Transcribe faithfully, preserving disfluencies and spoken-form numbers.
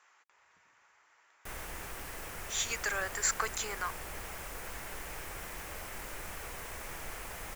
Хитрая ты скотина.